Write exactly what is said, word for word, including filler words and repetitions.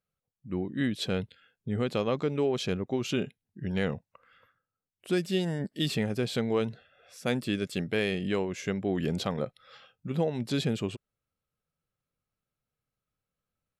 卢玉成，你会找到更多我写的故事与内容。最近疫情还在升温，三级的警备又宣布延长了。如同我们之前所说，